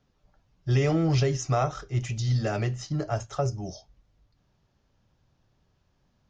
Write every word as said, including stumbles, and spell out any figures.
Léon Geismar étudie la médecine à Strasbourg.